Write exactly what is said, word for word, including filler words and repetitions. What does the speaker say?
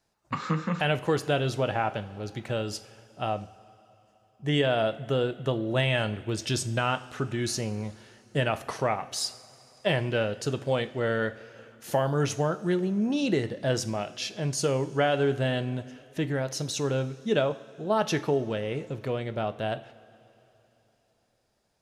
And of course, that is what happened, was because um, the uh, the the land was just not producing enough crops, and uh, to the point where farmers weren't really needed as much. And so rather than figure out some sort of, you know, logical way of going about that,